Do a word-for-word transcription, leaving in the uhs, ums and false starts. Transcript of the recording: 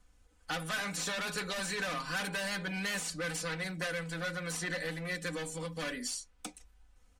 اول انتشارات گازی را هر دهه به نصف برسانیم در امتداد مسیر علمی توافق پاریس.